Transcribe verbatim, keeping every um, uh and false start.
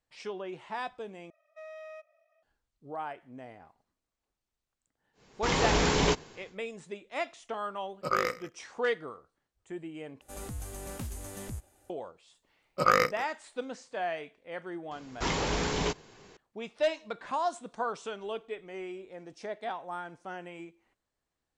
actually happening right now. What does that mean? It means the external is the trigger to the internal force. And that's the mistake everyone makes. We think because the person looked at me in the checkout line funny,